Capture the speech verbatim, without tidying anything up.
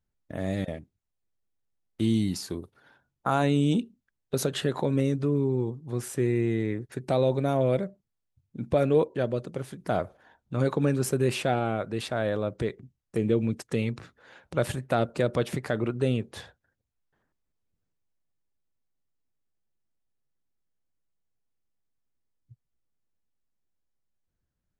É, isso. Aí eu só te recomendo você fritar logo na hora. Empanou, já bota pra fritar. Não recomendo você deixar, deixar ela, pe- entendeu? Muito tempo pra fritar, porque ela pode ficar grudento.